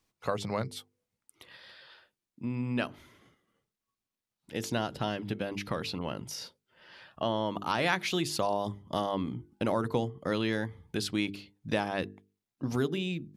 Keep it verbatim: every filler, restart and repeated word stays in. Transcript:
Carson Wentz? No. It's not time to bench Carson Wentz. Um, I actually saw um, an article earlier this week that really